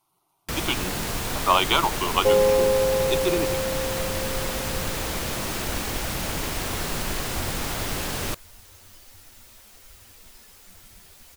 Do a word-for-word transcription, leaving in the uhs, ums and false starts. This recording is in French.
États-Unis, à part égale entre radiodiffusion et télévision.